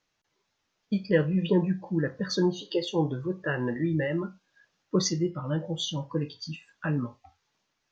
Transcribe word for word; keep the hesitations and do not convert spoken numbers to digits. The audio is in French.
Hitler devient du coup la personnification de Wotan lui-même, possédé par l'inconscient collectif allemand.